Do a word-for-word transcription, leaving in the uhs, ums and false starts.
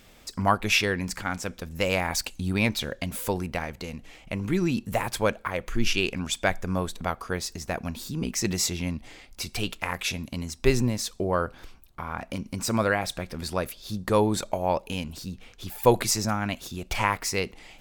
Marcus Sheridan's concept of they ask, you answer, and fully dived in. And really, that's what I appreciate and respect the most about Chris, is that when he makes a decision to take action in his business or uh, in, in some other aspect of his life, he goes all in. He he focuses on it, he attacks it,